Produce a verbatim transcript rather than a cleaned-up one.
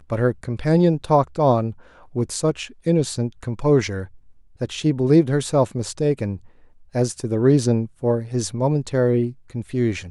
but her companion talked on with such innocent composure that she believed herself mistaken as to the reason for his momentary confusion.